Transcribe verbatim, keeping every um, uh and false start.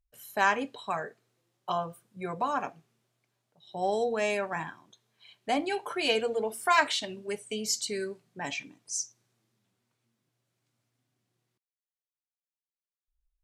fatty part of your bottom the whole way around. Then you'll create a little fraction with these two measurements.